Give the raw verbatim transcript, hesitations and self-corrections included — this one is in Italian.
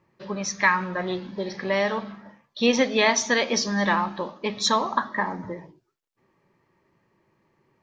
alcuni scandali del clero, chiese di essere esonerato e ciò accadde.